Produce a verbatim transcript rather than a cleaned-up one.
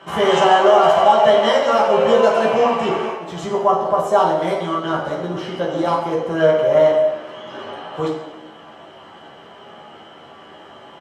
Difesa, allora stavolta è Mannion a colpire da tre punti, incisivo quarto parziale. Mannion prende l'uscita di Hackett che è poi